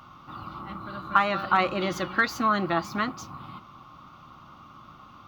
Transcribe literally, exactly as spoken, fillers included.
And for the first I have. I, it is a personal investment.